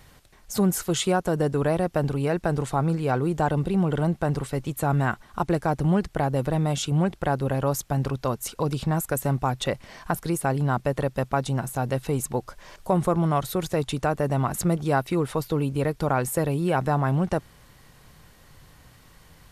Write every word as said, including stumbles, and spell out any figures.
Sunt sfâșiată de durere pentru el, pentru familia lui, dar în primul rând pentru fetița mea. A plecat mult prea devreme și mult prea dureros pentru toți. Odihnească-se în pace, a scris Alina Petre pe pagina sa de Facebook. Conform unor surse citate de mass media, fiul fostului director al S R I avea mai multe